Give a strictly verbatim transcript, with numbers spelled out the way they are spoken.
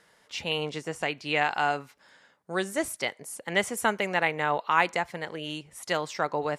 change is this idea of resistance. And this is something that I know I definitely still struggle with